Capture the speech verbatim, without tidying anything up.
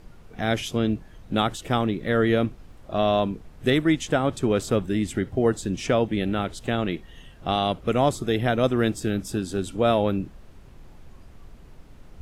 Ashland, Knox County area. Um, they reached out to us of these reports in Shelby and Knox County, uh, but also they had other incidences as well. And